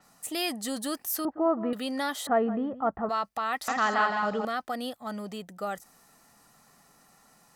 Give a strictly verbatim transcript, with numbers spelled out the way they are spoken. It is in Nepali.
यसले जुजुत्सुको विभिन्न शैली अथवा पाठशालाहरूमा पनि अनुदित गर्छ।